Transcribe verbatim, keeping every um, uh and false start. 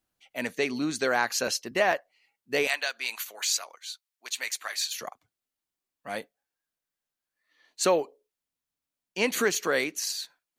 And if they lose their access to debt, they end up being forced sellers, which makes prices drop, right? So interest rates